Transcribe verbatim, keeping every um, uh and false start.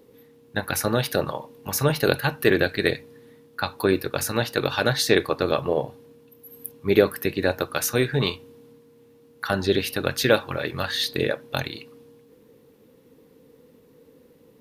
なんかその人の、もうその人が立ってるだけでかっこいいとか、その人が話してることがもう魅力的だとか、そういうふうに感じる人がちらほらいまして、やっぱり